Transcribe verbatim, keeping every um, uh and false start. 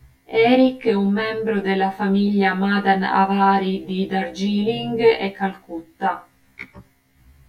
Eric è un membro della famiglia Madan Avari di Darjeeling e Calcutta.